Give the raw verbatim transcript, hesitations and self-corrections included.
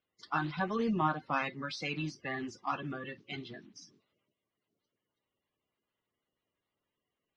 on heavily modified Mercedes-Benz automotive engines.